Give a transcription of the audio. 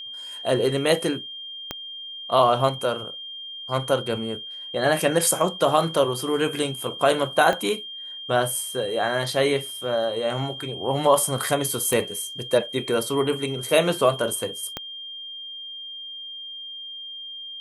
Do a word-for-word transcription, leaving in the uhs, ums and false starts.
الانميات ال... اه هانتر. هانتر جميل. يعني انا كان نفسي احط هانتر وسولو ليفلينج في القائمه بتاعتي، بس يعني انا شايف آه، يعني هم ممكن يبقوا هم اصلا الخامس والسادس بالترتيب كده، سولو ليفلينج الخامس وهانتر السادس.